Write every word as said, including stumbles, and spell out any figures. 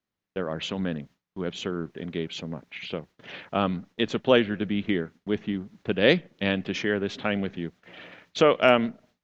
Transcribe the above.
There are so many who have served and gave so much. So um, it's a pleasure to be here with you today and to share this time with you. So um,